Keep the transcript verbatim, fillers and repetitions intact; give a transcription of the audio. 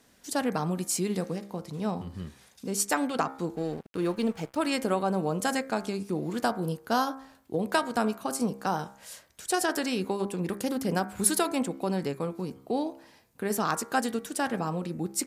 투자를 마무리 지으려고 했거든요. 음흠. 근데 시장도 나쁘고 또 여기는 배터리에 들어가는 원자재 가격이 오르다 보니까 원가 부담이 커지니까 투자자들이 이거 좀 이렇게 해도 되나 보수적인 조건을 내걸고 있고 그래서 아직까지도 투자를 마무리 못 짓고